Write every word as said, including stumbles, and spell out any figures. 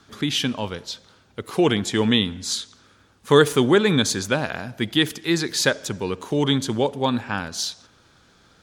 completion of it, according to your means. For if the willingness is there, the gift is acceptable according to what one has.